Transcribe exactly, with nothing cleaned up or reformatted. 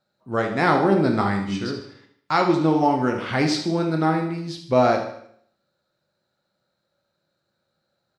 Right now, we're in the nineties. Sure. I was no longer in high school in the nineties, but